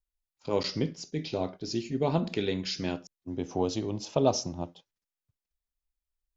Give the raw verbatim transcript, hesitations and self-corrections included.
Frau Schmitz beklagte sich über Handgelenkschmerzen, bevor sie uns verlassen hat.